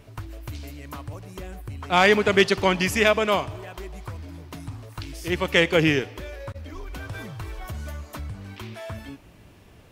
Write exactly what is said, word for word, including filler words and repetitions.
Ah, je moet een beetje conditie hebben nog. Even kijken hier.